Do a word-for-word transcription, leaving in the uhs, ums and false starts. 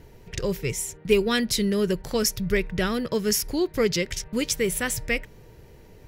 office. They want to know the cost breakdown of a school project which they suspect